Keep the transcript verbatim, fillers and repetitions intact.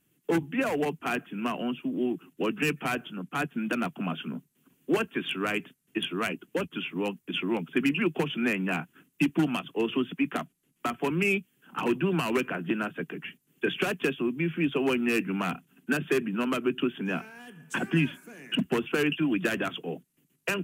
obi a wo party ma onso wo wo dream party no party nda na koma so no what is right is right, what is wrong is wrong. So if you question enya, people must also speak up. But for me, I will do my work as general secretary. The structures will be free so one year juma na say be number be to senior at least to prosperity will judge us all. And